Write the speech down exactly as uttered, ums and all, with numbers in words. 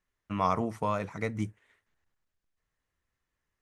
المعروفة الحاجات دي.